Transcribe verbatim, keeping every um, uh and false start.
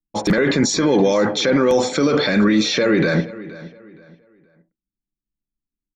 Of the American Civil War, General Philip Henry Sheridan.